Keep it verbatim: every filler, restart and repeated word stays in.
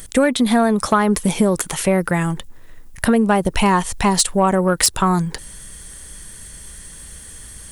George and Helen climbed the hill to the fairground, coming by the path past Waterworks Pond.